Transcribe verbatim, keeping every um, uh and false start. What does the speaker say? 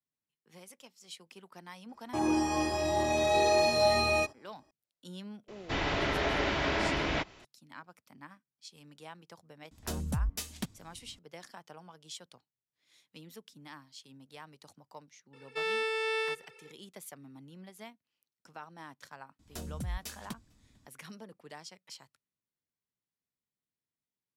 ואיזה כיף זה שהוא כאילו קנה, אם הוא קנה... לא, אם הוא... קנאה בקטנה, שמגיעה מתוך באמת אהבה, זה משהו שבדרך כלל אתה לא מרגיש אותו. ואם זו קנאה שהיא מגיעה מתוך מקום שהוא לא בריא, אז את תראי את הסממנים לזה כבר מההתחלה. ואם לא מההתחלה, אז גם בנקודה ש... שאת